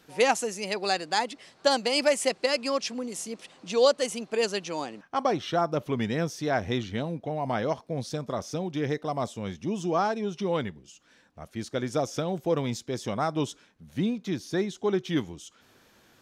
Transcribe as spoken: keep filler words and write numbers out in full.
Ver essas irregularidades também vai ser pego em outros municípios de outras empresas de ônibus. A Baixada Fluminense é a região com a maior concentração de reclamações de usuários de ônibus. Na fiscalização foram inspecionados vinte e seis coletivos.